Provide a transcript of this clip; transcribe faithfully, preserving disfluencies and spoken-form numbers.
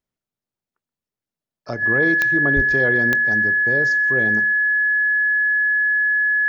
A great humanitarian and the best friend.